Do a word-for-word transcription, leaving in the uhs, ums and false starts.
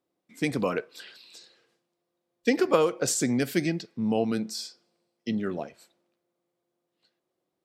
Think about it. Think about a significant moment in your life.